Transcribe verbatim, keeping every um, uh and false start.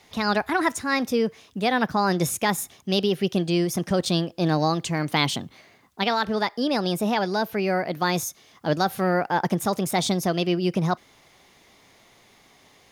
calendar. I don't have time to get on a call and discuss maybe if we can do some coaching in a long-term fashion. I got a lot of people that email me and say, hey, I would love for your advice. I would love for a, a consulting session, so maybe you can help.